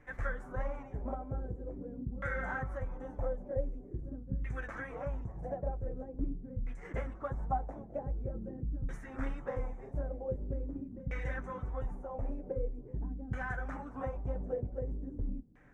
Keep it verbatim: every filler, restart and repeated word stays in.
First lady, my mind's in a win word. I tell you this verse crazy. With a three eighty, step out flame like me crazy. Any questions about two guys, yeah, man, come to see me, baby. Tell the boys pay me, baby. That Rolls Royce on me, baby. I got a lot of moves making, plenty places to see.